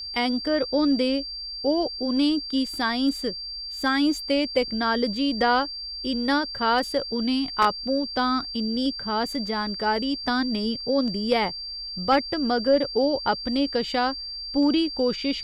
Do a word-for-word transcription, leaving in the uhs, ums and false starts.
anchor होंदे ओह् उ'नें की साइंस साइंस ते टैक्नालोजी दा इन्ना खास उ'नें आपूं तां इन्नी खास जानकारी तां नेईं होंदी ऐ बट मगर ओह् अपने कशा पूरी कोशिश